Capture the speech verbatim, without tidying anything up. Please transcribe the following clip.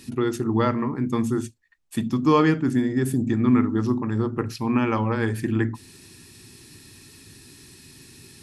dentro de ese lugar, ¿no? Entonces, si tú todavía te sigues sintiendo nervioso con esa persona a la hora de decirle